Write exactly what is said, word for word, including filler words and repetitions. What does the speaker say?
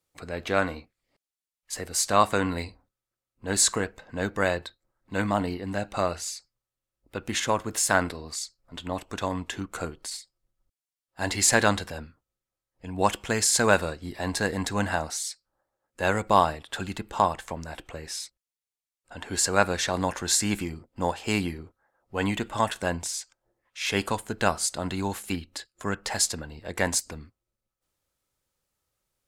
for their journey, save a staff only, no scrip, no bread, no money in their purse, but be shod with sandals, and not put on two coats. And he said unto them, In what place soever ye enter into an house, there abide till ye depart from that place. And whosoever shall not receive you, nor hear you, when you depart thence, shake off the dust under your feet for a testimony against them.